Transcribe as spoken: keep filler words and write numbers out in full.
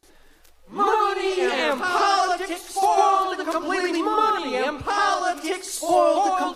Money and politics spoiled the completely. Money and politics spoiled the completely.